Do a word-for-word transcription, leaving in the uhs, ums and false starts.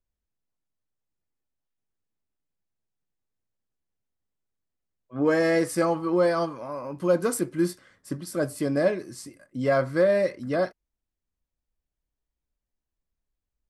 Ouais, c'est on, ouais, on, on pourrait dire que c'est plus c'est plus traditionnel. C'est- Il y avait il y a